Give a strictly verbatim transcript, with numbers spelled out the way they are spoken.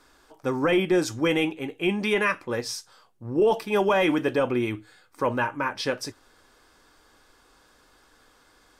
The Raiders winning in Indianapolis, walking away with the W from that matchup.